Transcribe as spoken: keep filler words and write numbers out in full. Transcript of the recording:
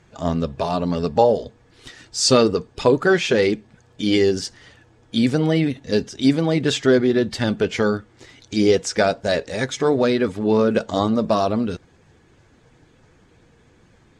on the bottom of the bowl. So the poker shape is evenly, it's evenly distributed temperature. It's got that extra weight of wood on the bottom to